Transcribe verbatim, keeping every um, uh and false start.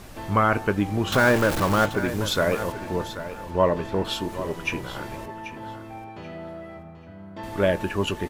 Már pedig muszáj, mert ha már pedig muszáj, akkor valamit rosszul fogok csinálni. Lehet, hogy hozok egy